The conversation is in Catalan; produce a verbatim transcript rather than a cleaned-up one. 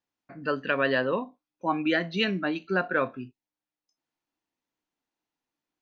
del treballador quan viatgi en vehicle propi.